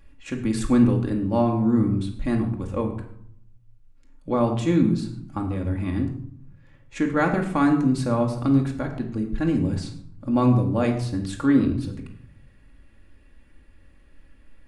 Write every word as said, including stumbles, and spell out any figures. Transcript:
should be swindled in long rooms paneled with oak, while Jews, on the other hand, should rather find themselves unexpectedly penniless among the lights and screens of the